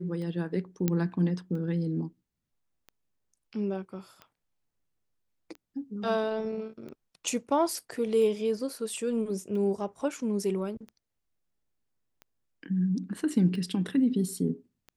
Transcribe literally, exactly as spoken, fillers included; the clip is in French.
voyager avec pour la connaître réellement. D'accord. Euh, tu penses que les réseaux sociaux nous, nous rapprochent ou nous éloignent? Hum, Ça, c'est une question très difficile.